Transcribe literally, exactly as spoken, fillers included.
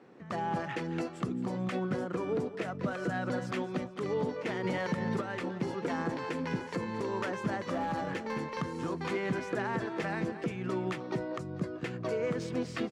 Soy como una roca, palabras no me tocan y adentro hay un volcán, pronto va a estallar. Yo quiero estar tranquilo, es mi situación.